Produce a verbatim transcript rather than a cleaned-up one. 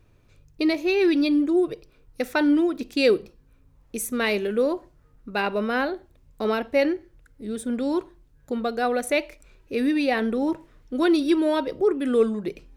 ina heewi ñenduuɓe e fannuuji keewɗi Ismaila Lo, Baaba Maal, Omar Pène, Youssou Ndour, Coumba Gawlo Seck e Wiwiya Ndour ngoni yimooɓe ɓurɓe lollude